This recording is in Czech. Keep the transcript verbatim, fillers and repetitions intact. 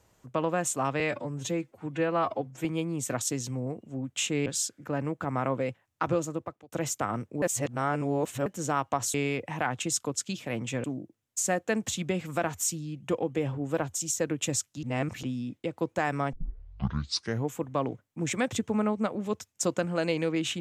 fotbalové Slavie Ondřej Kudela obvinění z rasismu vůči Glenu Kamarovi a byl za to pak potrestán. U sednánu v zápasy hráči skotských Rangersů se ten příběh vrací do oběhu, vrací se do český nemplí jako téma britského fotbalu. Můžeme připomenout na úvod, co tenhle nejnovější